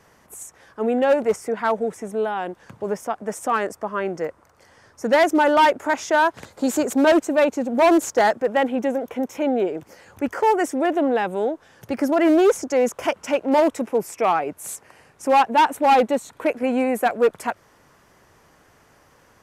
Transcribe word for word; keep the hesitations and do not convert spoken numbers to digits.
And we know this through how horses learn, or the, the science behind it. So there's my light pressure. You see it's motivated one step, but then he doesn't continue. We call this rhythm level because what he needs to do is take multiple strides. So I, that's why I just quickly use that whip tap.